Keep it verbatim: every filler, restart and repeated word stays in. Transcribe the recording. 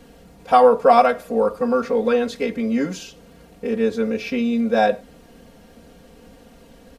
power product for commercial landscaping use. It is a machine that